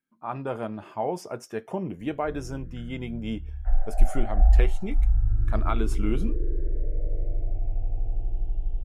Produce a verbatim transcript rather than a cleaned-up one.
anderen Haus als der Kunde. Wir beide sind diejenigen, die das Gefühl haben, Technik kann alles lösen.